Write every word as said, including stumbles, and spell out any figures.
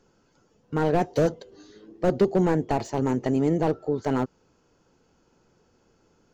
Malgrat tot, pot documentar-se el manteniment del culte en el